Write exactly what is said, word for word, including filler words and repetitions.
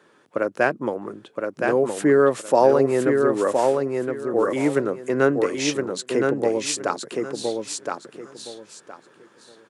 But at that moment, but at that no moment, fear of falling no in fear of the roof, falling in of the or roof, even of inundation, or even of capable of stopping, capable of stopping.